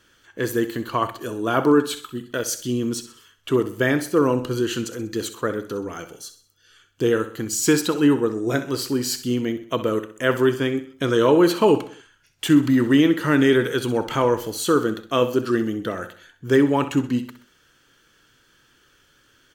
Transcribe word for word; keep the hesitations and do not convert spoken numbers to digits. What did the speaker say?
as they concoct elaborate sc- uh, schemes to advance their own positions and discredit their rivals. They are consistently, relentlessly scheming about everything, and they always hope to be reincarnated as a more powerful servant of the Dreaming Dark. They want to be